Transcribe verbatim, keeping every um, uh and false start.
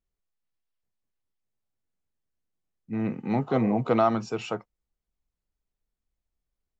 م- ممكن ممكن اعمل سيرش.